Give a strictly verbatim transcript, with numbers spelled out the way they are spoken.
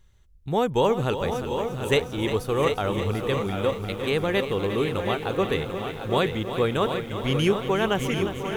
মই বৰ ভাল পাইছো যে এই বছৰৰ আৰম্ভণিতে মূল্য একেবাৰে তললৈ নমাৰ আগতে মই বিটকোইনত বিনিয়োগ কৰা নাছিলোঁ।